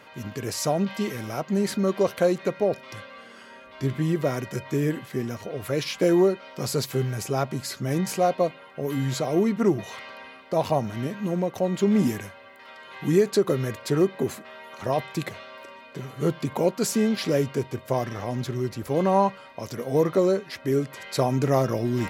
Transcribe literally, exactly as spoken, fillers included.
interessante Erlebnismöglichkeiten geboten. Dabei werdet ihr vielleicht auch feststellen, dass es für ein lebendiges Gemeinsleben auch uns alle braucht. Da kann man nicht nur konsumieren. Und jetzt gehen wir zurück auf Krattigen. Der heutige Gottesdienst leitet der Pfarrer Hans-Rudi von an, an der Orgel spielt Sandra Rolli.